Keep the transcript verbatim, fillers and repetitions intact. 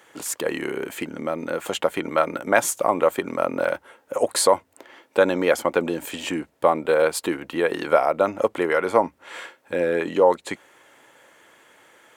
Jag älskar ju filmen, första filmen mest, andra filmen också. Den är mer som att den blir en fördjupande studie i världen, upplever jag det som. Jag tycker